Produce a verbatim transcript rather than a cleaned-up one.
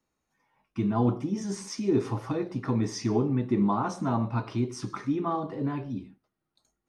Genau dieses Ziel verfolgt die Kommission mit dem Maßnahmenpaket zu Klima und Energie.